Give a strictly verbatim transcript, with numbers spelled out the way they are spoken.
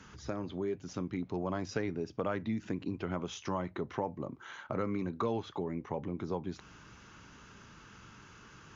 sounds weird to some people when I say this, but I do think Inter have a striker problem. I don't mean a goal-scoring problem, because obviously